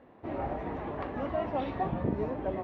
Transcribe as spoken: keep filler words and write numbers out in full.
¿No traes ahorita?